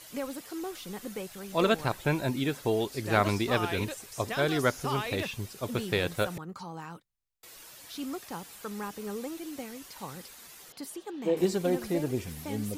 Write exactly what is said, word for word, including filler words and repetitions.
There was a commotion at the bakery Oliver door. Taplin and Edith Hall examined the evidence of early representations of the theatre. Someone call out. She looked up from wrapping a lingonberry tart to see a man. There is a very clear division in the